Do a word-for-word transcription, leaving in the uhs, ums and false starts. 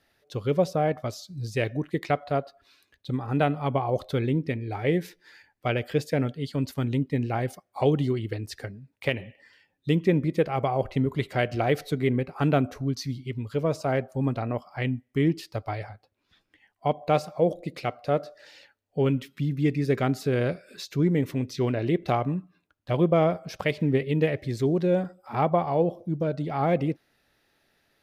zur Riverside, was sehr gut geklappt hat. Zum anderen aber auch zur LinkedIn Live, weil der Christian und ich uns von LinkedIn Live Audio-Events können, kennen. LinkedIn bietet aber auch die Möglichkeit, live zu gehen mit anderen Tools wie eben Riverside, wo man dann noch ein Bild dabei hat. Ob das auch geklappt hat und wie wir diese ganze Streaming-Funktion erlebt haben, darüber sprechen wir in der Episode, aber auch über die A R D